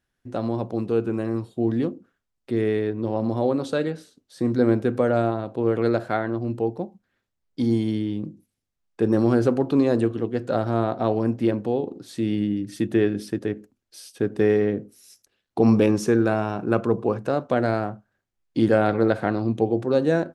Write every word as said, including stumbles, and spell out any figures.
estamos a punto de tener en julio, que nos vamos a Buenos Aires simplemente para poder relajarnos un poco y tenemos esa oportunidad. Yo creo que estás a, a buen tiempo si, si te, si te, se te convence la, la propuesta para ir a relajarnos un poco por allá